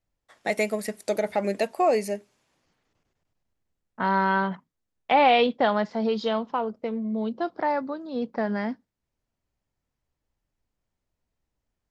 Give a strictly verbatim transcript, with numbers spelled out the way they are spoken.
Mas tem como você fotografar muita coisa. Ah, é, então, essa região fala que tem muita praia bonita, né?